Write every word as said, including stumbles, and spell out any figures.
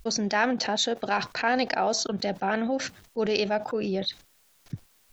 Damentasche brach Panik aus und der Bahnhof wurde evakuiert.